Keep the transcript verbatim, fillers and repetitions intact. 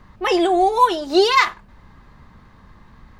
ไม่รู้เหี้ย